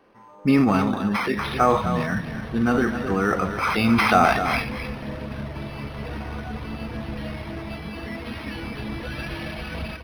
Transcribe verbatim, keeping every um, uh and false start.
Meanwhile, in the sixth house there is another pillar of the same size.